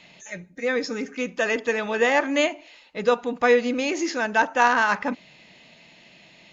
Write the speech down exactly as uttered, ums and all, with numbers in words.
Eh, prima mi sono iscritta a Lettere Moderne e dopo un paio di mesi sono andata a cambiare